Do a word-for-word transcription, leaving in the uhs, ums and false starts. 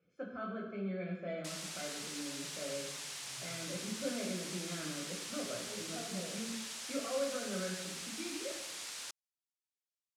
It's a public thing you're going to say unless it's private thing you're going to say. And if you put it in the D M, like, it's public. It's public. You, you always run the risk of